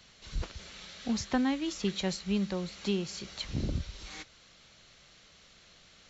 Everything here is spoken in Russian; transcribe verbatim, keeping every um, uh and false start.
установи сейчас виндоус десять